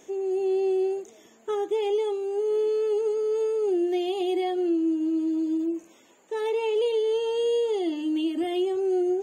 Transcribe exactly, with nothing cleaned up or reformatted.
അകലും നേരം കരളിൽ നിറയും